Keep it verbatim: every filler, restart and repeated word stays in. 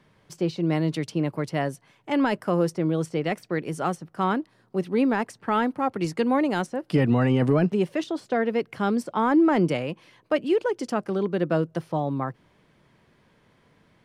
Station manager Tina Cortez, and my co-host and real estate expert is Asif Khan with RE/MAX Prime Properties. Good morning, Asif. Good morning, everyone. The official start of it comes on Monday, but you'd like to talk a little bit about the fall market.